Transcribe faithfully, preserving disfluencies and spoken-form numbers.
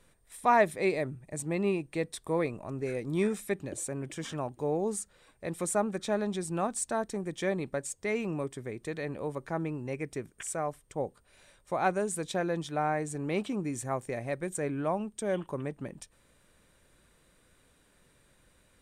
five a.m. as many get going on their new fitness and nutritional goals. And for some, the challenge is not starting the journey, but staying motivated and overcoming negative self-talk. For others, the challenge lies in making these healthier habits a long-term commitment.